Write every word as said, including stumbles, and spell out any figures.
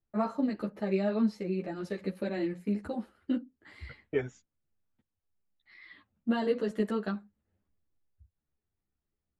Trabajo me costaría conseguir, a no ser que fuera en el circo. Es Vale, pues te toca.